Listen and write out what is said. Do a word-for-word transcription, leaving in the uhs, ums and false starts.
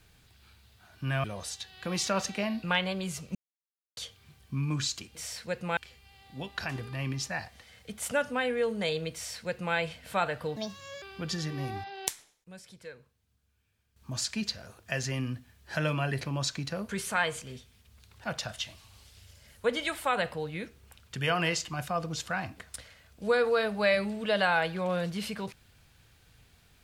No, lost. Can we start again? My name is Moustik. It's what my... What kind of name is that? It's not my real name. It's what my father called me. What does it mean? Mosquito. Mosquito? As in, hello, my little mosquito? Precisely. How touching. What did your father call you? To be honest, my father was Frank. Ouais, ouais, ouais, ooh la la, you're difficult.